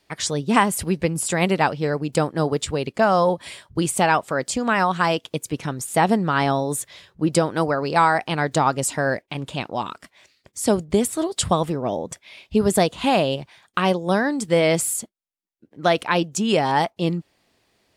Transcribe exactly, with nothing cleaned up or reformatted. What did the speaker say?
actually, yes, we've been stranded out here. We don't know which way to go. We set out for a two mile hike. It's become seven miles. We don't know where we are, and our dog is hurt and can't walk. So this little twelve-year-old, he was like, hey, I learned this like idea in